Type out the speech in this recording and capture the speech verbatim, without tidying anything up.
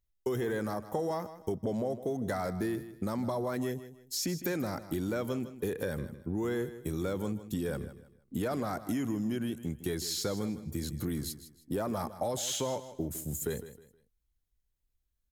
Ohere na-akọwa okpomọkụ ga-adị na mbawanye site na eleven a m ruo eleven p m ya na iru mmiri nke seven degrees ya na ọsọ ofufe